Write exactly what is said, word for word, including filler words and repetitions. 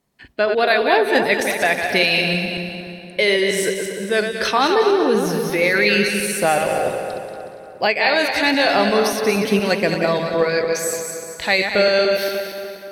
But what I wasn't expecting is the comedy was very subtle. Like, I was kind of almost thinking like a Mel Brooks type of